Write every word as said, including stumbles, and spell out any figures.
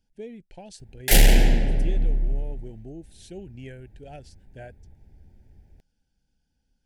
Very possibly, the theater war will move so near to us that